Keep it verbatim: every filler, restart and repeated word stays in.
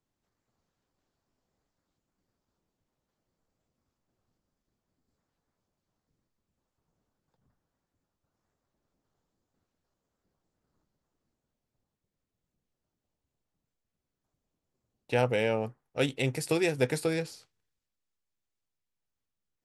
Ya veo. Oye, ¿en qué estudias? ¿De qué estudias?